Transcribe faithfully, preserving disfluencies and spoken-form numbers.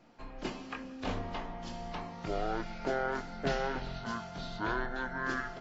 Five, five, five, six, seven, eight.